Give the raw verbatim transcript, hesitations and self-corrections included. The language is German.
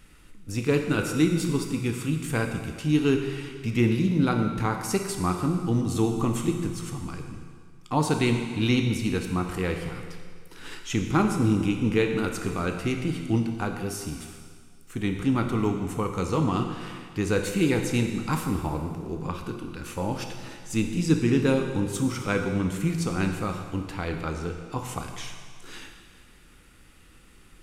Sie gelten als lebenslustige, friedfertige Tiere, die den lieben langen Tag Sex machen, um so Konflikte zu vermeiden. Außerdem leben sie das Matriarchat. Schimpansen hingegen gelten als gewalttätig und aggressiv. Für den Primatologen Volker Sommer, der seit vier Jahrzehnten Affenhorden beobachtet und erforscht, sind diese Bilder und Zuschreibungen viel zu einfach und teilweise auch falsch.